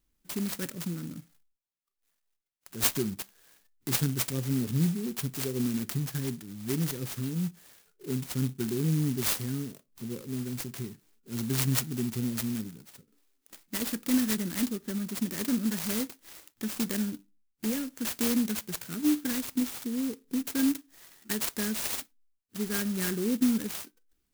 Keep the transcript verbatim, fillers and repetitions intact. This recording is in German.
ziemlich weit auseinander. Das stimmt. Ich fand Bestrafung noch nie gut, hatte aber in meiner Kindheit wenig Erfahrung und fand Belohnungen bisher aber immer ganz okay. Also bis ich mich mit dem Thema auseinandergesetzt habe. Ja, ich habe generell den Eindruck, wenn man sich mit Eltern unterhält, dass sie dann eher verstehen, dass Bestrafungen vielleicht nicht so gut sind, als dass sie sagen, ja, Loben ist